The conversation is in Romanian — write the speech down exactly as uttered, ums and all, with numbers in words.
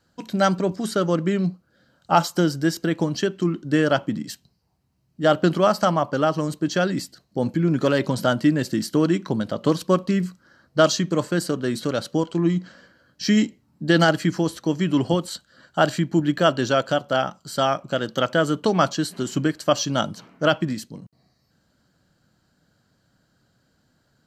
Ne-am propus să vorbim astăzi despre conceptul de rapidism. Iar pentru asta am apelat la un specialist. Pompiliu Nicolae Constantin este istoric, comentator sportiv, dar și profesor de istoria sportului și, de n-ar fi fost Covidul hoț, ar fi publicat deja cartea sa care tratează tocmai acest subiect fascinant, rapidismul.